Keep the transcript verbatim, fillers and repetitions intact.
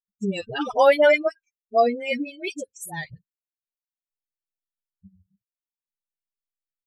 bilmiyorum ama oynamak, oynayabilmeyi çok isterdim.